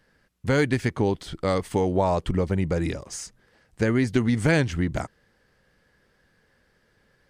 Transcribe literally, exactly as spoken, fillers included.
very difficult uh, for a while to love anybody else. There is the revenge rebound.